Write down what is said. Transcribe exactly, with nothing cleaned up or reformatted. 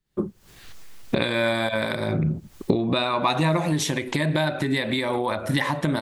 آه، وب- وبعديها اروح للشركات بقى، ابتدي ابيعه، ابتدي حتى